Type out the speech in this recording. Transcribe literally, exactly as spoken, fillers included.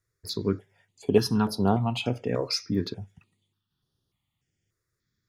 zurück, für dessen Nationalmannschaft er auch spielte.